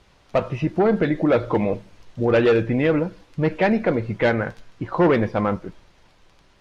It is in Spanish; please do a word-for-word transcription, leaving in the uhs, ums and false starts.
Participó en películas como Muralla de tinieblas, Mecánica mexicana y Jóvenes amantes.